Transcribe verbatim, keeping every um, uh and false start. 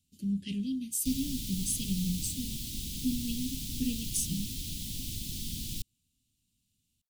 como Carolina se dio a conocer en Venezuela con mayor proyección.